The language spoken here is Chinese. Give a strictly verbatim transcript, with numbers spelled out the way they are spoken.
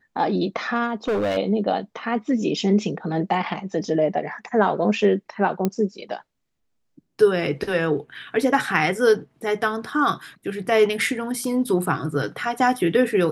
呃，以她作为那个她自己申请可能带孩子之类的，然后她老公是她老公自己的。对对，而且她孩子在 downtown，就是在那个市中心租房子，她家绝对是有